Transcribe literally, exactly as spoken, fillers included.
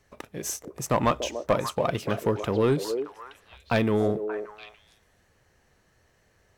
It's it's not much, but it's what I can afford to lose. I know